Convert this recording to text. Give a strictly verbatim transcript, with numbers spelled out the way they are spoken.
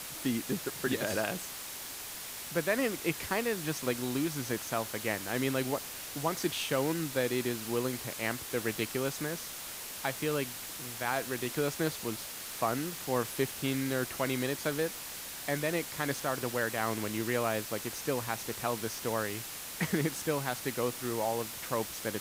feet. They're pretty yes. badass. But then it, it kind of just like loses itself again. I mean, like what once it's shown that it is willing to amp the ridiculousness, I feel like that ridiculousness was fun for fifteen or twenty minutes of it. And then it kind of started to wear down when you realize like it still has to tell this story. And it still has to go through all of the tropes that it